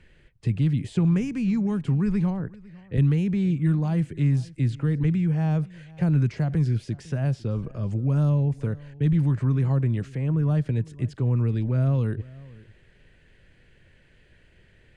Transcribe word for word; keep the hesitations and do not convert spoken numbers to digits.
to give you. So maybe you worked really hard, and maybe your life is is great. Maybe you have kind of the trappings of success, of of wealth, or maybe you've worked really hard in your family life and it's it's going really well, or